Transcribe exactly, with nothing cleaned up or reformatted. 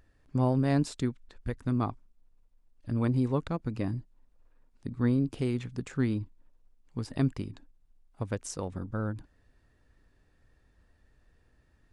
The old man stooped to pick them up, and when he looked up again, the green cage of the tree was emptied of its silver bird.